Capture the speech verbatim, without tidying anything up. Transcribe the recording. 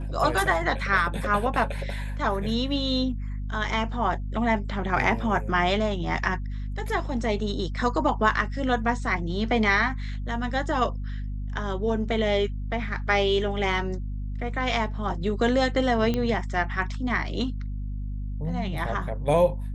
อ้นก็ได้แต่ถามเขาว่าแบบแถวนี้มีเอ่อแอร์พอร์ตโรงแรมแถวแถวเอแอร์พอร์ตไหมออะไรอย่างเงี้ยอ่ะก็เจอคนใจดีอีกเขาก็บอกว่าอ่ะขึ้นรถบัสสายนี้ไปนะแล้วมันก็จะเอ่อวนไปเลยไปหาไปโรงแรมใกล้ๆแอร์พอร์ตยูก็เลือกได้เลยว่ายูอยากจะพักที่ไหนอือะไรมอย่างเงี้ยค่ะ ครับครับแล้ว